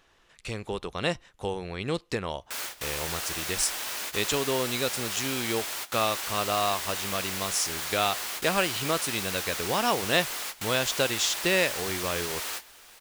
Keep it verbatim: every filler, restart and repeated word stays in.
健康とかね、幸運を祈っての、えー、お祭りです。えー、ちょうどにがつのじゅうよっかから始まりますが、やはり火祭りなだけあって藁をね燃やしたりしてお祝いを